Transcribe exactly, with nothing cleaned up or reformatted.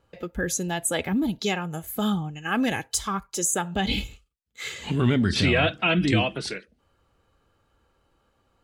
a person that's like, I'm going to get on the phone and I'm going to talk to somebody. Remember, see, I, I'm the opposite.